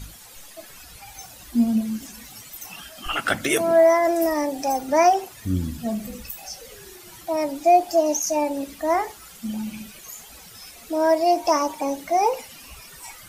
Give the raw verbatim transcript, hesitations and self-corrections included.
కట్టి డెబ్బై రద్దు చేశాక మోరీ తాతకు